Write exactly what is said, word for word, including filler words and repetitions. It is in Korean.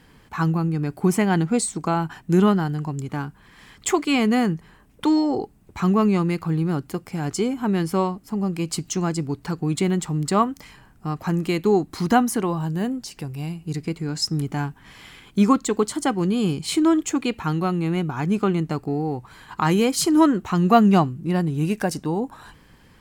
방광염에 고생하는 횟수가 늘어나는 겁니다. 초기에는 또 방광염에 걸리면 어떻게 하지 하면서 성관계에 집중하지 못하고 이제는 점점 관계도 부담스러워하는 지경에 이르게 되었습니다. 이곳저곳 찾아보니 신혼 초기 방광염에 많이 걸린다고 아예 신혼 방광염이라는 얘기까지도